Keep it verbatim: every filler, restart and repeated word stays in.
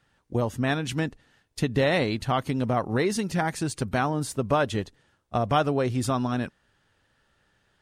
Wealth Management today, talking about raising taxes to balance the budget. Uh, by the way, he's online at